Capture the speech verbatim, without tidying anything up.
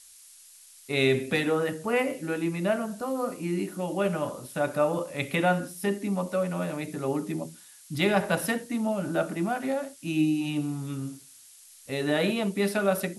Eh, pero después lo eliminaron todo y dijo, bueno, se acabó, es que eran séptimo, octavo y noveno, viste, lo último. Llega hasta séptimo la primaria y mm, eh, de ahí empieza la secundaria.